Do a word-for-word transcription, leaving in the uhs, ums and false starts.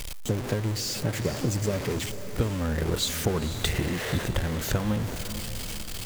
late thirties. I forgot his exact age. Bill Murray was forty-two at the time of filming.